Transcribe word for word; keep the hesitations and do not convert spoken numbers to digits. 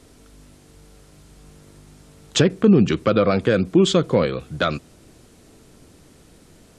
Cek penunjuk pada rangkaian pulsa koil dan